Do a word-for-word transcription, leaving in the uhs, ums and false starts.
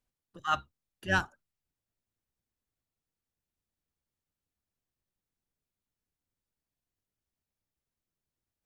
तो आप क्या?